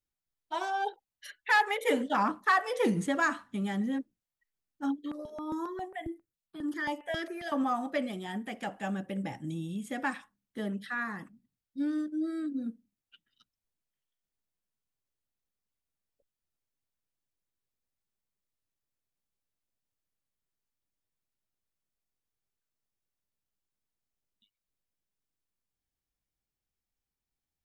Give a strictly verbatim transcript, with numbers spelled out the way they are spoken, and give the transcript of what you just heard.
เออคาดไม่ถึงเหรอคาดไม่ถึงใช่ป่ะอย่างนั้นใช่ไหมอ๋อมันเป็นเป็นคาแรคเตอร์ที่เรามองว่าเป็นอย่างนั้นแต่กลับกลายมาเป็นแบบนี้ใช่ป่ะเกินคาดอืม